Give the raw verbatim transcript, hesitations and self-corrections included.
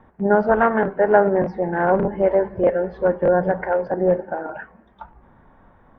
No solamente las mencionadas mujeres dieron su ayuda a la causa libertadora.